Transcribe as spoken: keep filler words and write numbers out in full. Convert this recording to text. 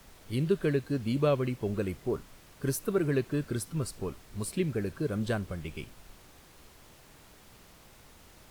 இந்துக்களுக்கு தீபாவளி பொங்கலைப் போல், கிறிஸ்தவர்களுக்கு கிறிஸ்துமஸ் போல், முஸ்லிம்களுக்கு ரம்ஜான் பண்டிகை.